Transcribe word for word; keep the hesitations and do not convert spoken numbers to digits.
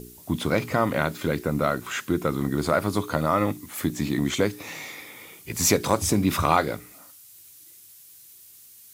gut zurechtkam. Er hat vielleicht dann da spürt da so eine gewisse Eifersucht, keine Ahnung, fühlt sich irgendwie schlecht. Jetzt ist ja trotzdem die Frage,